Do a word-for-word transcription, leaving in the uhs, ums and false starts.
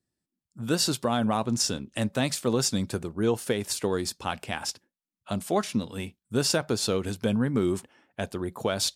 This is Brian Robinson, and thanks for listening to the Real Faith Stories podcast. Unfortunately, this episode has been removed at the request